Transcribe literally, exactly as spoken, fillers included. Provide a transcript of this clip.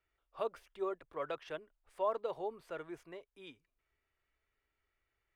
Hug Stuart production for the home सर्व्हिसने E.